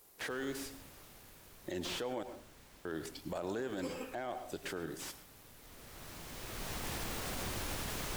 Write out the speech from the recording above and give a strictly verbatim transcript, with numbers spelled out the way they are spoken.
truth and showing truth by living out the truth.